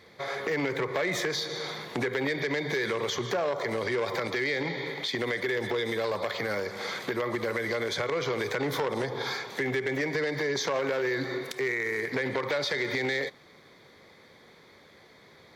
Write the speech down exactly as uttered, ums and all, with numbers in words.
En nuestros países, independientemente de los resultados, que nos dio bastante bien, si no me creen pueden mirar la página de, del Banco Interamericano de Desarrollo, donde está el informe, pero independientemente de eso habla de eh, la importancia que tiene